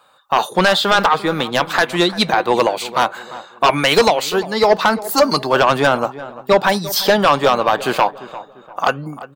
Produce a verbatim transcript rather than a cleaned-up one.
啊，湖南师范大学每年派出去一百多个老师判，啊，每个老师那要判这么多张卷子，要判一千张卷子吧，至少，啊，